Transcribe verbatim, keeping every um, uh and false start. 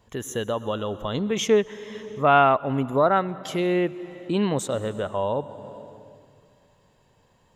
صدا بالا و پایین بشه و امیدوارم که این مصاحبه ها